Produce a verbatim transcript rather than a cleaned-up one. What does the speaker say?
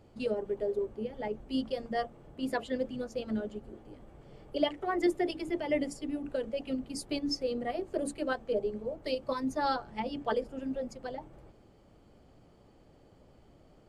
की ऑर्बिटल्स होती है, लाइक पी के अंदर पी सबशेल में तीनों सेम एनर्जी की होती है। इलेक्ट्रॉन्स इस तरीके से पहले डिस्ट्रीब्यूट करते हैं कि उनकी स्पिन सेम रहे, फिर उसके बाद पेयरिंग हो। तो ये कौन सा है, ये पॉली एक्सक्लूजन प्रिंसिपल है।